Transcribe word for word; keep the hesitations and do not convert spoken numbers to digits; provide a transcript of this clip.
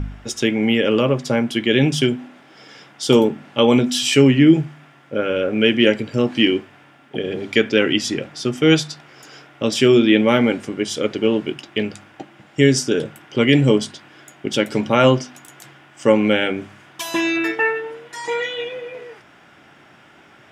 has taken me a lot of time to get into. So I wanted to show you, uh, maybe I can help you uh, get there easier. So first I'll show you the environment for which I develop it in. Here's the plugin host, which I compiled from um,